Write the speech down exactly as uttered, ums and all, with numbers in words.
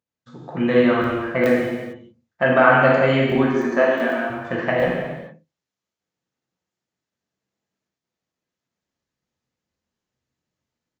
في الكلية والحاجات دي، هل بقى عندك أي goals تانية في الحياة؟